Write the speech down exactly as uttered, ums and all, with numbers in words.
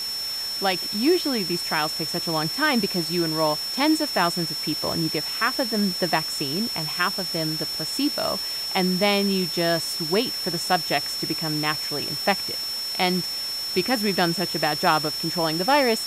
Like, usually these trials take such a long time because you enroll tens of thousands of people and you give half of them the vaccine and half of them the placebo, and then you just wait for the subjects to become naturally infected. And because we've done such a bad job of controlling the virus,